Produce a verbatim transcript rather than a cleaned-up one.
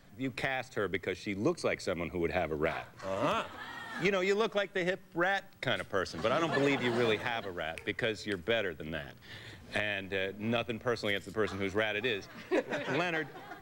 You cast her because she looks like someone who would have a rat. Uh-huh. You know, you look like the hip rat kind of person, but I don't believe you really have a rat because you're better than that. And uh, nothing personally against the person whose rat it is. Leonard,